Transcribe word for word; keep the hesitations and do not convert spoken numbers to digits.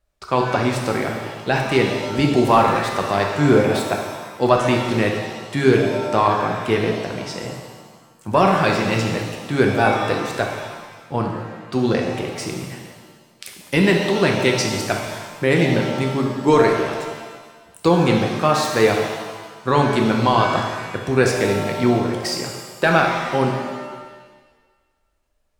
kautta historian, lähtien vipuvarresta tai pyörästä, ovat liittyneet työn taakan keventämiseen. Varhaisin esimerkki työn välttelystä on tulen keksiminen. Ennen tulen keksimistä me elimme niin kuin gorillat. Tongimme kasveja, ronkimme maata ja pureskelimme juureksia. Tämä on